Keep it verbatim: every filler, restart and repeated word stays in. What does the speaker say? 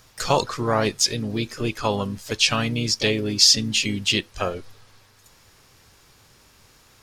Kok writes in weekly column for Chinese daily Sinchu Jitpo.